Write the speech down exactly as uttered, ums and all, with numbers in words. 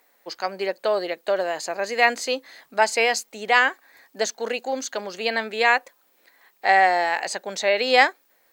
buscar un director o directora de la residència va ser estirar dels currículums que ens havien enviat a la conselleria